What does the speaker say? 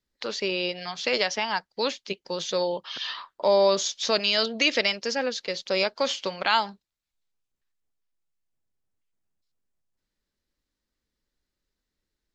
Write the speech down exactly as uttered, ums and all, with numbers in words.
y no sé, ya sean acústicos o, o sonidos diferentes a los que estoy acostumbrado.